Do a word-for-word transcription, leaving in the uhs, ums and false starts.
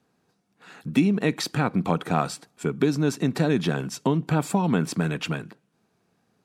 dem Expertenpodcast für Business Intelligence und Performance Management.